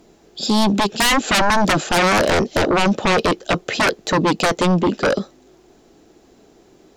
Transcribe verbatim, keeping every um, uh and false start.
He began fanning the fire and at one point it appeared to be getting bigger.